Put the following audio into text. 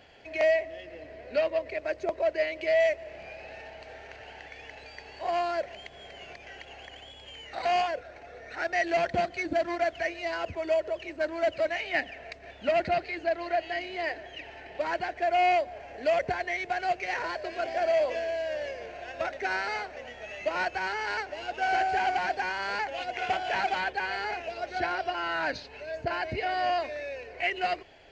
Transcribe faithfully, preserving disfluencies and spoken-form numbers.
लोगों के बच्चों को देंगे और और हमें लौटों की जरूरत नहीं है। आपको लौटों की जरूरत तो नहीं है, लौटों की जरूरत नहीं है। वादा करो, लोटा नहीं बनोगे, हाथ ऊपर करो। पक्का वादा, सच्चा वादा, पक्का वादा। शाबाश साथियों, इन लोग